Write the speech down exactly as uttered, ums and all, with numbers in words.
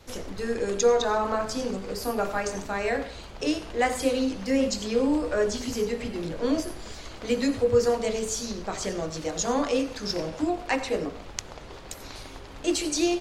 de George R. R. Martin, donc A Song of Ice and Fire, et la série de H B O euh, diffusée depuis deux mille onze, les deux proposant des récits partiellement divergents et toujours en cours actuellement. Étudier